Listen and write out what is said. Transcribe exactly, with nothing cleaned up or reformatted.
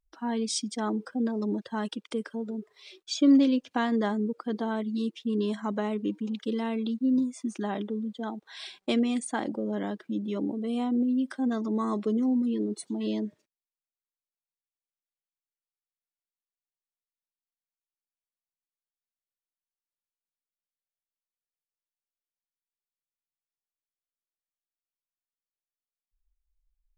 paylaşacağım. Kanalımı takipte kalın. Şimdilik benden bu kadar. Yepyeni haber ve bilgilerle yine sizlerle olacağım. Emeğe saygı olarak videomu beğenmeyi, kanalıma abone olmayı unutmayın.